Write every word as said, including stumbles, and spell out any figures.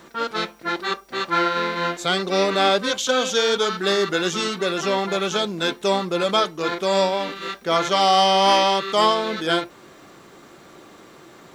Cinq gros navires chargés de blé, Belgique, Belgion, Belgenetton, Bellemargoton, car j'entends bien